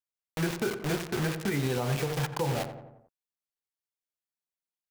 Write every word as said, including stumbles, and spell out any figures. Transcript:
Le feu, le feu, le feu, il est dans les jours comment?